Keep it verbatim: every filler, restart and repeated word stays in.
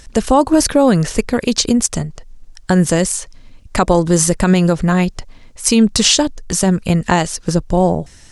The fog was growing thicker each instant, and this, coupled with the coming of night, seemed to shut them in as with a pall.